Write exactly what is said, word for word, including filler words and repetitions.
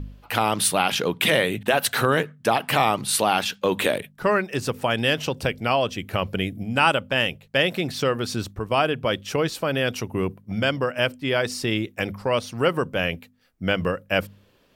com slash okay. That's current.com slash okay. Current is a financial technology company, not a bank. Banking services provided by Choice Financial Group, member F D I C, and Cross River Bank, member F D I C.